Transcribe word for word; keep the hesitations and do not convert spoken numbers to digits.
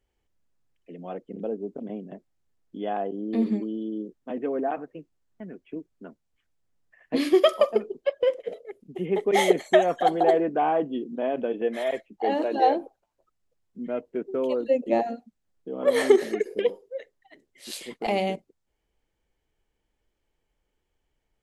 Ele mora aqui no Brasil também, né? E aí... Uhum. Mas eu olhava assim, é meu tio? Não. Aí, de reconhecer a familiaridade, né, da genética uhum. italiana nas pessoas. Que legal. Eu era muito isso. É...